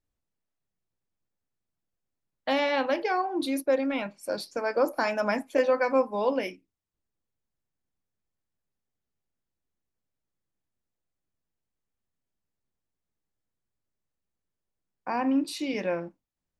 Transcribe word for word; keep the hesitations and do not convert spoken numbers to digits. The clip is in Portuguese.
É legal um dia experimenta. Acho que você vai gostar, ainda mais que você jogava vôlei. Ah, mentira.